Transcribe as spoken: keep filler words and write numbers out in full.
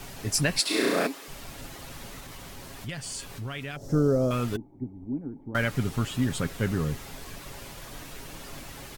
It's next year, right? Yes, right after uh, the winter. Right after the first year. It's like February.